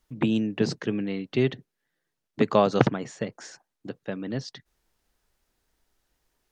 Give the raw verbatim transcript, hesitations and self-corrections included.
been discriminated because of my sex? The feminist.